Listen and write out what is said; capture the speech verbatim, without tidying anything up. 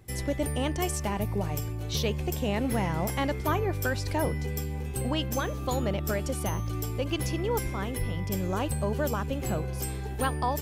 With an anti-static wipe, shake the can well and apply your first coat. Wait one full minute for it to set, then continue applying paint in light overlapping coats while all